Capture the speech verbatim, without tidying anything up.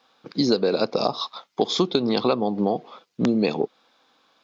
Isabelle Attard pour soutenir l'amendement numéro